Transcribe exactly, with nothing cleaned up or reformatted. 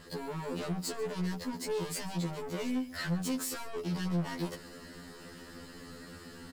또 영적으로나 통증이 이상해졌는데 강직성이라는 말이